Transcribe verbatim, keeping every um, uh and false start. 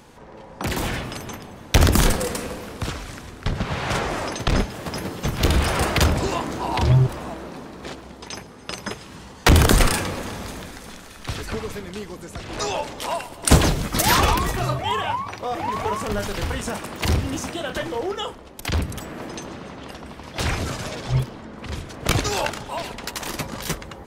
Escudos enemigos desactivados. ¡Mira! ¡Oh, mi corazón late deprisa! ¡Ni siquiera tengo uno!